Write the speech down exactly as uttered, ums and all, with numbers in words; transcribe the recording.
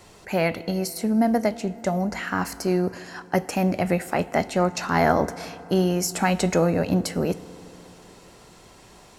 parent is to remember that you don't have to attend every fight that your child is trying to draw you into it.